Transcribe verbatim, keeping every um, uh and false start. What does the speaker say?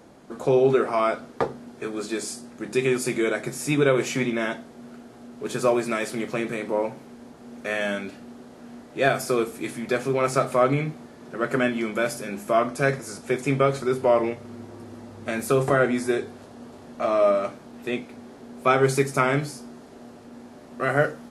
cold or hot. It was just ridiculously good. I could see what I was shooting at, which is always nice when you're playing paintball. And yeah, so if, if you definitely want to stop fogging, I recommend you invest in FogTech. This is fifteen bucks for this bottle, and so far I've used it uh, I think five or six times. Right here.